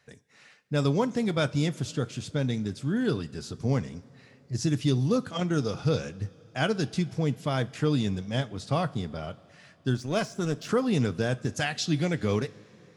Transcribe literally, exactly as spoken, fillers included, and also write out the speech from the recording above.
Now, the one thing about the infrastructure spending that's really disappointing is that if you look under the hood, out of the two point five trillion that Matt was talking about, there's less than a trillion of that that's actually going to go to